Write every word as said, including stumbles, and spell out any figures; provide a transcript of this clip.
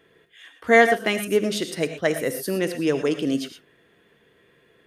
Prayers of thanksgiving should take place as soon as we awaken each